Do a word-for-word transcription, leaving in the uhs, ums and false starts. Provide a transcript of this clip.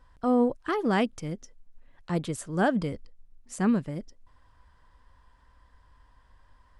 Oh, I liked it. I just loved it. Some of it.